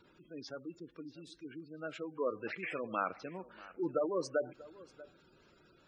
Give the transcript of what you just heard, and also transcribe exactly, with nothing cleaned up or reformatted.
события в политической жизни нашего города. Питеру Мартину удалось добиться